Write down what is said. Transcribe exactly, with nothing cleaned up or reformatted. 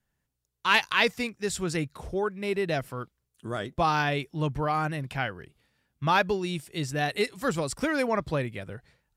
I, I think this was a coordinated effort right. by LeBron and Kyrie. My belief is that, it, first of all, it's clear they want to play together.